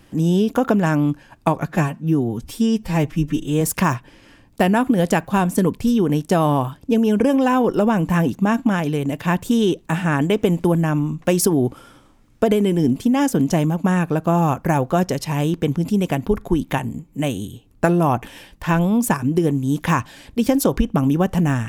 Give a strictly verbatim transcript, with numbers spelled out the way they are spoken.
นี้ก็กำลังออกอากาศอยู่ที่ไทย พี บี เอส ค่ะแต่นอกเหนือจากความสนุกที่อยู่ในจอยังมีเรื่องเล่าระหว่างทางอีกมากมายเลยนะคะที่อาหารได้เป็นตัวนำไปสู่ประเด็นอื่นๆที่น่าสนใจมากๆแล้วก็เราก็จะใช้เป็นพื้นที่ในการพูดคุยกันในตลอดทั้งสามเดือนนี้ค่ะดิฉันโสภิต บังมิวัฒนา